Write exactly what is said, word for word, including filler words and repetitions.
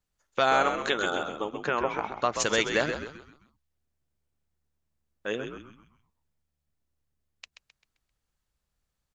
فانا ممكن ممكن اروح احطها في سبائك ذهب. ايوه.